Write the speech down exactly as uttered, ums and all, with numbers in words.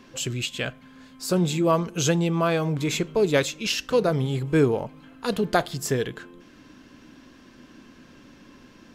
Oczywiście. Sądziłam, że nie mają gdzie się podziać i szkoda mi ich było. A tu taki cyrk.